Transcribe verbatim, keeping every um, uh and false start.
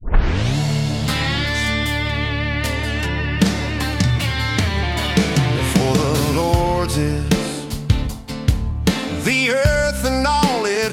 For the Lord's is the earth and all it